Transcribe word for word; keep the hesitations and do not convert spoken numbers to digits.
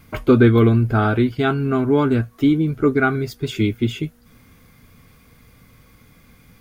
Porto dei volontari che hanno ruoli attivi in programmi specifici.